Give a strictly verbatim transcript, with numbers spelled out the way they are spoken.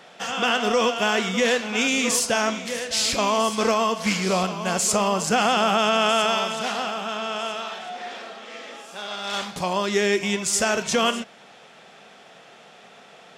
من رقیه نیستم شام را ویران نسازم، پای این سرجان